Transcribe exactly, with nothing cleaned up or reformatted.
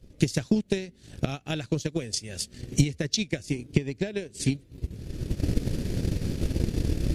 que se ajuste a, a las consecuencias. Y esta chica, si, que declare... Si,